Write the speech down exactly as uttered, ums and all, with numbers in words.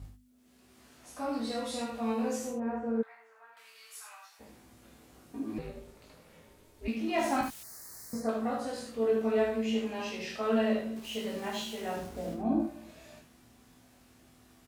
Skąd wziął się pomysł na zorganizowanie Wigilii Samotnej? Wigilia Samotna to proces, który pojawił się w naszej szkole siedemnaście lat temu.